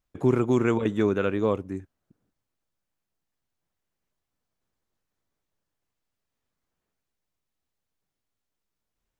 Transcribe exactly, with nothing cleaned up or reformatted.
Curre Curre Guagliò, te la ricordi?